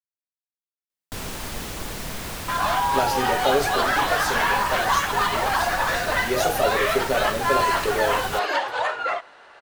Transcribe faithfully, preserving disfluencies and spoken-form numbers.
Las libertades políticas se enfrentan a sus culturas, y eso favoreció claramente la victoria de los